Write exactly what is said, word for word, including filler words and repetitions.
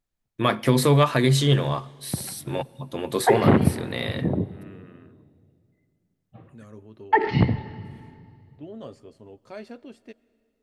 まあ競争が激しいのは、すももともとそうなんですよね。うーん、なるほど。どうなんですか、その会社として